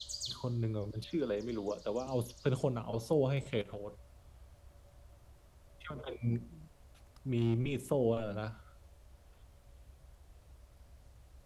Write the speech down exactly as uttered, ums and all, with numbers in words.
อีกคนหนึ่งอะมันชื่ออะไรไม่รู้อะแต่ว่าเอาเป็นคนอะเอาโซ่ให้เคโทสที่มันเป็นมีมีดโซ่อะนะ